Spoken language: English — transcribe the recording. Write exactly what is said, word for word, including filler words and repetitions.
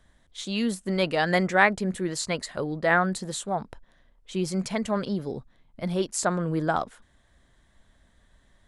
She used the nigger and then dragged him through the snake's hole down to the swamp. She is intent on evil and hates someone we love.